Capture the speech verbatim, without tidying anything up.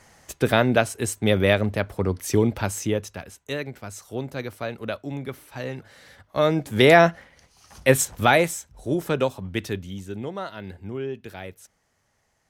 dran, das ist mir während der Produktion passiert. Da ist irgendwas runtergefallen oder umgefallen. Und wer es weiß, rufe doch bitte diese Nummer an. null drei zwei